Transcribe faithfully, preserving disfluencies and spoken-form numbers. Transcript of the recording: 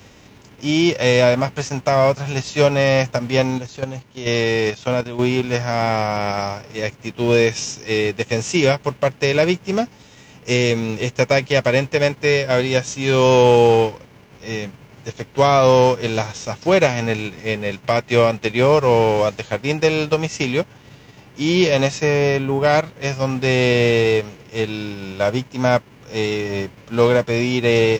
y eh, además presentaba otras lesiones, también lesiones que son atribuibles a, a actitudes eh, defensivas por parte de la víctima. Eh, este ataque aparentemente habría sido eh, efectuado en las afueras, en el, en el patio anterior o antejardín del domicilio, y en ese lugar es donde el, la víctima eh, logra pedir eh,